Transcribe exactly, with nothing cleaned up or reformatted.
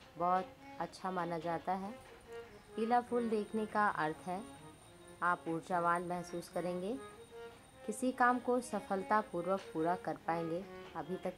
बहुत अच्छा माना जाता है। पीला फूल देखने का अर्थ है आप ऊर्जावान महसूस करेंगे, किसी काम को सफलतापूर्वक पूरा कर पाएंगे। अभी तक